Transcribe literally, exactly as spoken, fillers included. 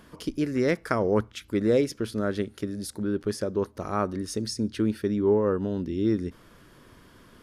Que ele é caótico, ele é esse personagem que ele descobriu depois de ser adotado, ele sempre se sentiu inferior ao irmão dele.